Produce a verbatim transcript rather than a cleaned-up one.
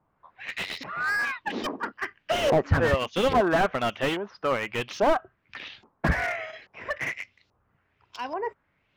Still, sit on my lap and I'll tell you a story, good shot. I want to